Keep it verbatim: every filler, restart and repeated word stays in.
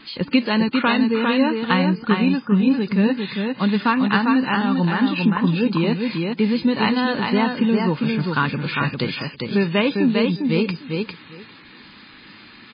Es gibt eine Crime-Serie, ein skurriles Musical, und wir fangen und wir an mit einer romantischen Komödie, Komödie, die sich mit einer sehr, sehr philosophischen Frage beschäftigt. Für welchen Weg